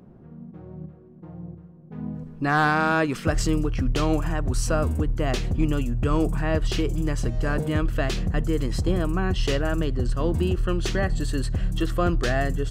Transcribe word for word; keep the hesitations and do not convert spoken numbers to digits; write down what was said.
Nah, you're flexing what you don't have, what's up with that? You know you don't have shit and that's a goddamn fact. I didn't stand my shit, I made this whole beat from scratch. This is just fun, Brad, just